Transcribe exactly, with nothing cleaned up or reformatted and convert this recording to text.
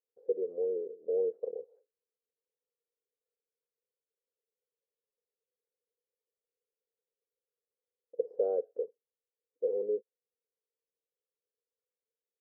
serie muy, muy famosa. Exacto. Es un